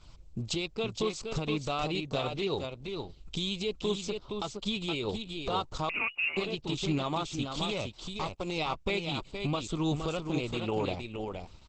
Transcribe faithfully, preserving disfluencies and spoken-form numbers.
जेकर तुस खरीदारी करदे हो कि जे तुस अक्की गए हो तां खाओ कि किश नवां सीखिए अपने आपे गी मसरूफ रखने दी लोड़ है।